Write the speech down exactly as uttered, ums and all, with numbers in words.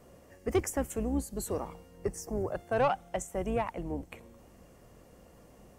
بتكسب فلوس بسرعة، اسمه الثراء السريع الممكن.